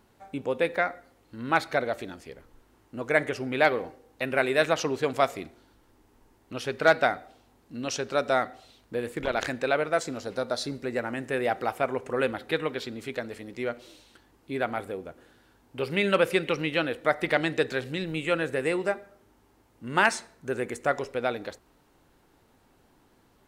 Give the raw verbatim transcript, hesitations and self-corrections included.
hipoteca, más carga financiera. No crean que es un milagro, en realidad es la solución fácil. No se trata, no se trata de decirle a la gente la verdad, sino se trata simple y llanamente de aplazar los problemas, que es lo que significa, en definitiva, ir a más deuda. dos mil novecientos millones, prácticamente tres mil millones de deuda, más desde que está Cospedal en Castilla.